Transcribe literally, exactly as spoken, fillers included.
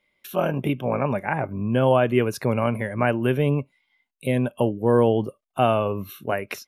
fun people. And I'm like, I have no idea what's going on here. Am I living in a world of like